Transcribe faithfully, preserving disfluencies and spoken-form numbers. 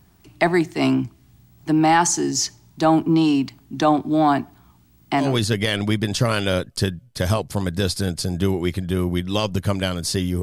everything the masses don't need, don't want. And always, again, we've been trying to, to, to help from a distance and do what we can do. We'd love to come down and see you.